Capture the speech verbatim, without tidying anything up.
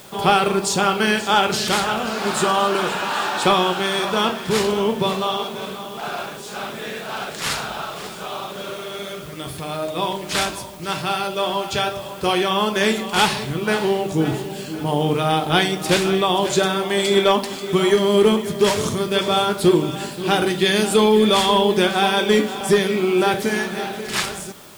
پرچم ارشد جالو چامدم بو بالا نه فلاکت نه هلاکت دایان ای اهل عقول ما رأیت الله جمیلا بیورب دخد بطول هرگز اولاد علی ذلت